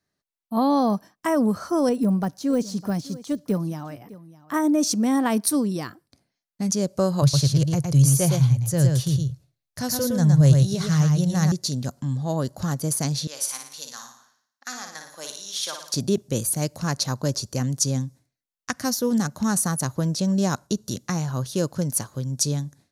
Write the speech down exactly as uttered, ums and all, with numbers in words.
哦，要有好的用目睭的习惯是最重要的啊。啊，安尼是要来注意啊？咱这个保护视力要对细汉做起。告诉两岁以下的囡仔，你尽量唔好去看这三 C 的产品哦。啊，两岁以上一日袂使看超过一点钟。啊，告诉若看三十分钟了，一定要好休困十分钟。